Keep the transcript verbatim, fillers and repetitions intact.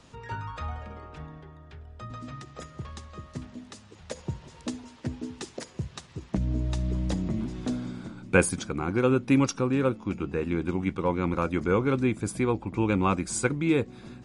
Pesnička nagrada Timočka lira, koju dodeljuje drugi program Radio Beograda i Festival kulture mladih Srbije,